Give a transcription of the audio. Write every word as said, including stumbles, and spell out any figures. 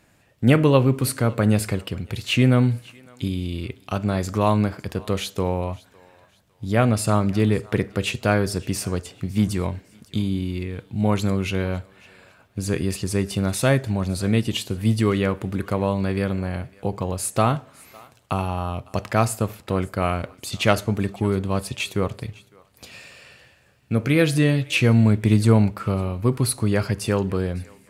Не было выпуска по нескольким причинам, и одна из главных — это то, что я на самом деле предпочитаю записывать видео. И можно уже, если зайти на сайт, можно заметить, что видео я опубликовал, наверное, около ста, а подкастов только сейчас публикую двадцать четвёртый. Но прежде чем мы перейдем к выпуску, я хотел бы